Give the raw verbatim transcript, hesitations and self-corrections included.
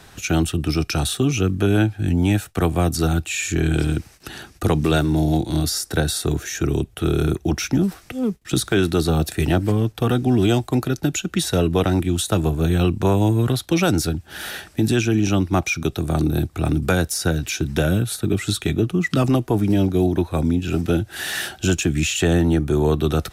wystarczająco dużo czasu, żeby nie wprowadzać problemu stresu wśród uczniów. To wszystko jest do załatwienia, bo to regulują konkretne przepisy albo rangi ustawowej, albo rozporządzeń. Więc jeżeli rząd ma przygotowany plan B, C czy D z tego wszystkiego, to już dawno powinien go uruchomić, żeby rzeczywiście nie było dodatkowo